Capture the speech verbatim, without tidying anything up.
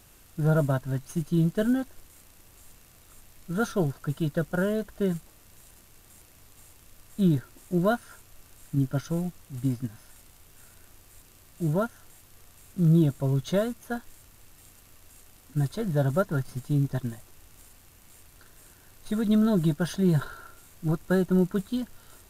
зарабатывать в сети интернет, зашел в какие-то проекты, и у вас не пошел бизнес. У вас не получается начать зарабатывать в сети интернет. Сегодня многие пошли вот по этому пути,